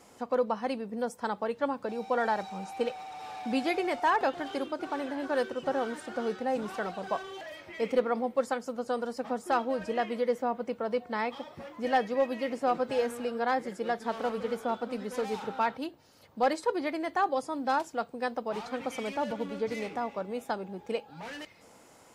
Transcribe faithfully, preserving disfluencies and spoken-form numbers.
छकरू बाहरी विभिन्न स्थान परिक्रमा कर उपलड़ार पहुंचते बीजेडी नेता डॉक्टर तिरुपति पाणिग्राही नेतृत्व में अनुष्ठित होता मिश्रण पर्व एथिरे ब्रह्मपुर सांसद चंद्रशेखर साहू, जिला बीजेडी सभापति प्रदीप नायक, जिला युव बीजेडी सभापति एस लिंगराज, जिला छात्र बीजेडी सभापति विश्वजीत त्रिपाठी, वरिष्ठ बीजेडी नेता बसंत दास, लक्ष्मीकांत परिछांक समेत बहु बीजेडी नेता और कर्मी सामिल होते।